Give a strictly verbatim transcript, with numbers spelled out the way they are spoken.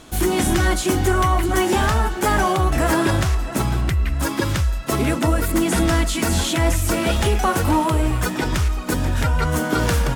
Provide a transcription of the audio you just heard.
Не значит ровная дорога, любовь не значит счастье и покой.